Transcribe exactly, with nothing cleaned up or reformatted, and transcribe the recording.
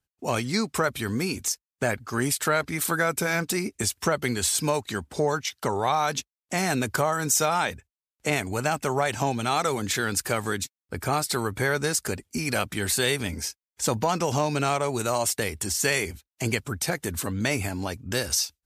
While you prep your meats, that grease trap you forgot to empty is prepping to smoke your porch, garage, and the car inside. And without the right home and auto insurance coverage, the cost to repair this could eat up your savings. So bundle home and auto with Allstate to save and get protected from mayhem like this.